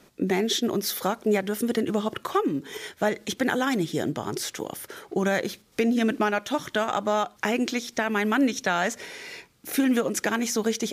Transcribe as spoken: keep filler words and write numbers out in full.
Menschen uns fragten, ja, dürfen wir denn überhaupt kommen? Weil ich bin alleine hier in Barnstorf. Oder ich bin hier mit meiner Tochter, aber eigentlich, da mein Mann nicht da ist, fühlen wir uns gar nicht so richtig